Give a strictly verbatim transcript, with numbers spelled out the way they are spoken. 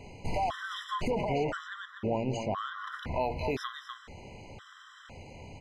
One shot. Oh, please.